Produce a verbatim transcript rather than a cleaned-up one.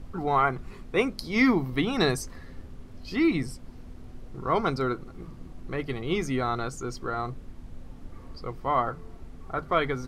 one. Thank you, Venus. Jeez. Romans are making it easy on us this round so far. That's probably because